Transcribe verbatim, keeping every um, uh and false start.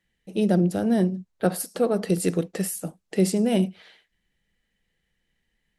이 남자는 랍스터가 되지 못했어. 대신에